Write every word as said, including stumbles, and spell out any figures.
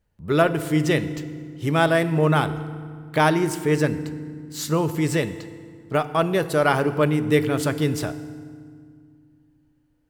Blood pheasant, Himalayan मोनाल, कालिज pheasant, snow pheasant र अन्य चराहरू पनि देख्न सकिन्छ।